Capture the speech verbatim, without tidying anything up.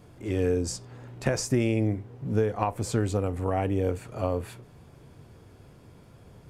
is testing the officers on a variety of, of